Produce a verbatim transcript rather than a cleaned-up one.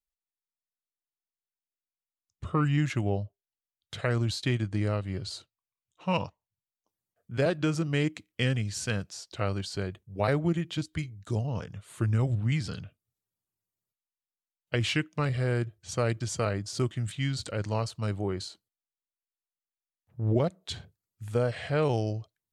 Per usual, Tyler stated the obvious. Huh. That doesn't make any sense, Tyler said. Why would it just be gone for no reason? I shook my head side to side, so confused I'd lost my voice. What the hell